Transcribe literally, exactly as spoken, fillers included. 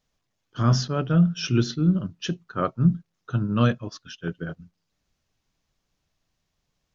Passwörter, Schlüssel und Chipkarten können neu ausgestellt werden.